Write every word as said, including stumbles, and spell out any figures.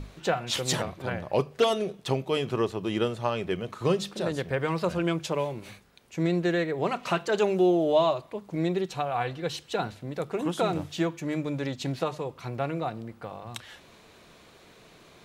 쉽지 않을 쉽지 겁니다. 네. 어떤 정권이 들어서도 이런 상황이 되면 그건 쉽지 않습니다. 이제 배 변호사 네. 설명처럼 주민들에게 워낙 가짜 정보와 또 국민들이 잘 알기가 쉽지 않습니다. 그러니까 그렇습니다. 지역 주민분들이 짐 싸서 간다는 거 아닙니까?